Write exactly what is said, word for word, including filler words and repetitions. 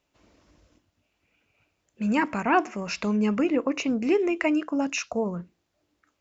меня порадовало что у меня были очень длинные каникулы от школы